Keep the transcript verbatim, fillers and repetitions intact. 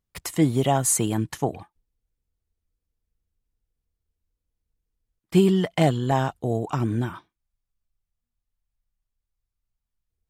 Akt fyra, scen två. Till Ella och Anna.